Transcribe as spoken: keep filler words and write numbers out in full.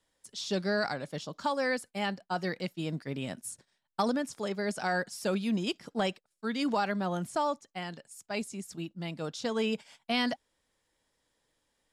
sugar, artificial colors, and other iffy ingredients. Element's flavors are so unique, like fruity watermelon salt and spicy sweet mango chili. And